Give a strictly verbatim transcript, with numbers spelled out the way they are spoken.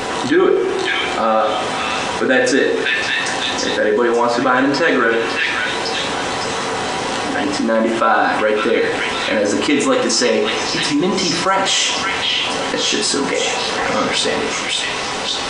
do it. Uh, but that's it. If anybody wants to buy an Integra, nineteen ninety-five, right there. And as the kids like to say, it's minty fresh. That shit's so gay. I don't understand it.